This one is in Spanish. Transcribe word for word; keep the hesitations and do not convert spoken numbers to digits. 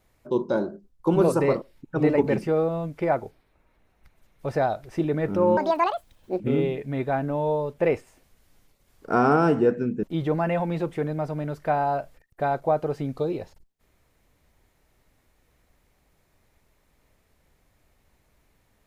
total. ¿Cómo es No, esa de, parte? Explícame de un la poquito. inversión que hago. O sea, si le Mm, ¿Con meto, diez dólares? Ujú. eh, me gano tres. Ah, ya te entendí. Y yo manejo mis opciones más o menos cada, cada cuatro o cinco días.